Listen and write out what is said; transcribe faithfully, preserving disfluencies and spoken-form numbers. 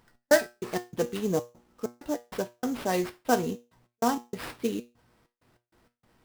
Currently in the B note, Grandpa is a fun-sized sunny, drawing his teeth